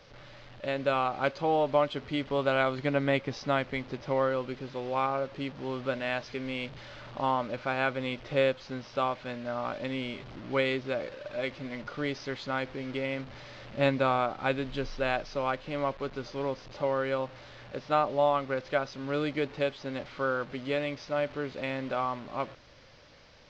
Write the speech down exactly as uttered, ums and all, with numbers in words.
And uh, I told a bunch of people that I was going to make a sniping tutorial because a lot of people have been asking me um, if I have any tips and stuff and uh, any ways that I can increase their sniping game. And uh, I did just that. So I came up with this little tutorial. It's not long, but it's got some really good tips in it for beginning snipers and um, up